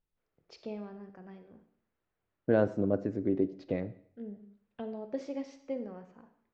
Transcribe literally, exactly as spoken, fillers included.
知見はなんかないの？フランスの街づくり的知見。うん。あの、私が知ってんのはさ、